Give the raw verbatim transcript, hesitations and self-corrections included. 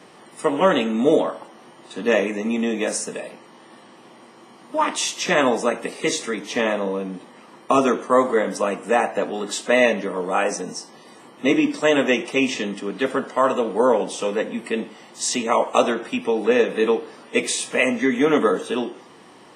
from learning more today than you knew yesterday. Watch channels like the History Channel and other programs like that that will expand your horizons. Maybe plan a vacation to a different part of the world so that you can see how other people live. It'll expand your universe. It'll